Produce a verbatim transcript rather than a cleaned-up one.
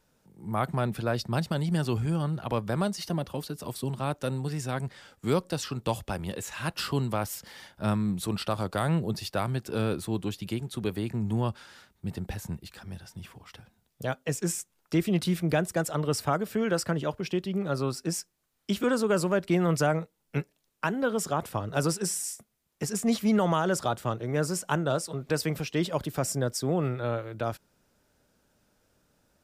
mag man vielleicht manchmal nicht mehr so hören, aber wenn man sich da mal draufsetzt auf so ein Rad, dann muss ich sagen, wirkt das schon doch bei mir. Es hat schon was, ähm, so ein starrer Gang und sich damit äh, so durch die Gegend zu bewegen, nur mit den Pässen, ich kann mir das nicht vorstellen. Ja, es ist definitiv ein ganz, ganz anderes Fahrgefühl, das kann ich auch bestätigen. Also es ist, ich würde sogar so weit gehen und sagen, ein anderes Radfahren. Also es ist Es ist nicht wie normales Radfahren irgendwie, es ist anders und deswegen verstehe ich auch die Faszination äh, dafür.